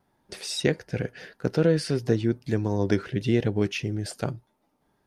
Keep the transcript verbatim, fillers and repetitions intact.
в секторы, которые создают для молодых людей рабочие места.